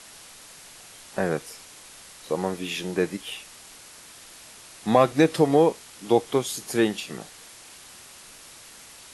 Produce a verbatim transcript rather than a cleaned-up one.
Evet. O zaman Vision dedik. Magneto mu? Doctor Strange mi?